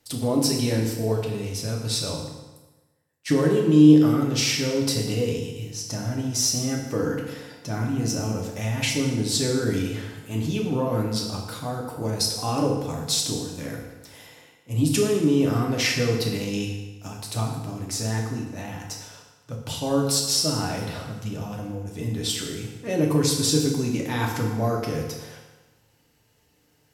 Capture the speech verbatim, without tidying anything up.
once again for today's episode. Joining me on the show today is Donnie Sanford. Donnie is out of Ashland, Missouri, and he runs a CarQuest auto parts store there. And he's joining me on the show today uh, to talk about exactly that, the parts side of the automotive industry, and of course specifically the aftermarket